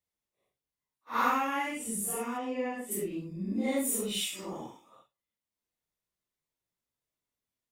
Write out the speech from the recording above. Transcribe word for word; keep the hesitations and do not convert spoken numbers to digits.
I desire to be mentally strong.